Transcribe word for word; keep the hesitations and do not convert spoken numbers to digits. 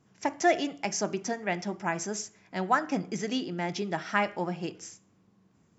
Factor in exorbitant rental prices and one can easily imagine the high overheads